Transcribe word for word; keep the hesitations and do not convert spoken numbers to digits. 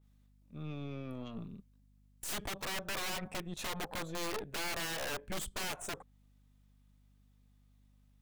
mh, si potrebbero anche, diciamo così, dare più spazio